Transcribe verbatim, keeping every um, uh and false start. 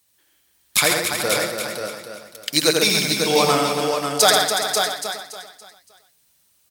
台股的一个利多呢，在在在在。